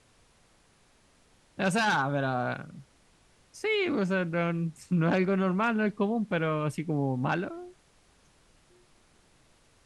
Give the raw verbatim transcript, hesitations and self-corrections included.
O sea, pero sí, o sea, no, no es algo normal, no es común, pero así como malo.